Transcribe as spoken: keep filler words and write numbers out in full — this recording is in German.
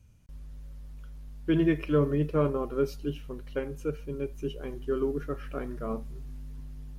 Wenige Kilometer nordwestlich von Klenze findet sich ein geologischer Steingarten.